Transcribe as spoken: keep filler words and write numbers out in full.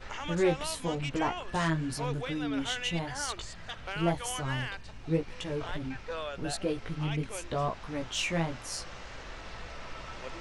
ribs formed black bands on the greenish chest. The left side, ripped open, was gaping amidst dark red shreds.